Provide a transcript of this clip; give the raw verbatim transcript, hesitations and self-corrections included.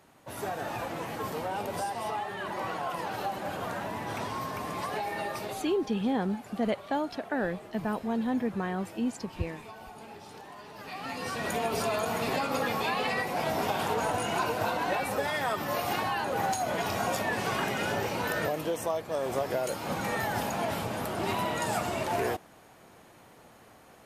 It seemed to him that it fell to earth about one hundred miles east of here. One just like hers, I got it.